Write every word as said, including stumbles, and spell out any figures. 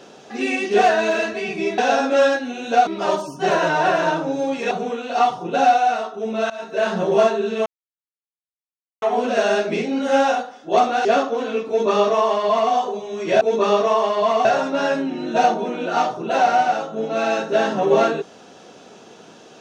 لجانه من لم أصداه له الأخلاق ما تهوى العلا منها وما يقل الكبراء يا كبراء من له الأخلاق ما تهوى